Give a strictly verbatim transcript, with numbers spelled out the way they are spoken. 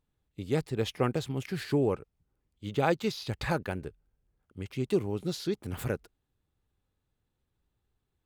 یتھ ریسٹورینٹس منٛز چھ شور۔ یہ جاے چھےٚ سیٹھاہ گندٕ۔ مےٚ چھ ییٚتہ روزنس سۭتۍ نفرت۔